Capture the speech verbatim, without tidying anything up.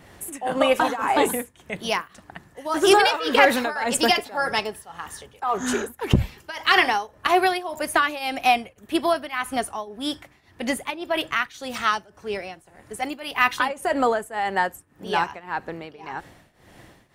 Only if he dies. Yeah. Well, this even if he gets hurt, if he gets hurt, Megan still has to do it. Oh, jeez. Okay. But I don't know. I really hope it's not him. And people have been asking us all week. But does anybody actually have a clear answer? Does anybody actually? I said Melissa, and that's yeah. not going to happen maybe yeah. now.